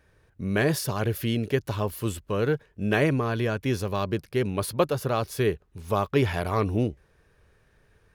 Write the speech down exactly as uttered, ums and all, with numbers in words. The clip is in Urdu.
میں صارفین کے تحفظ پر نئے مالیاتی ضوابط کے مثبت اثرات سے واقعی حیران ہوں۔